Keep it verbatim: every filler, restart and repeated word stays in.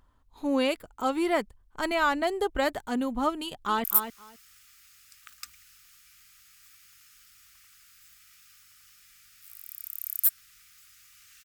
હું એક અવિરત અને આનંદપ્રદ અનુભવની આશા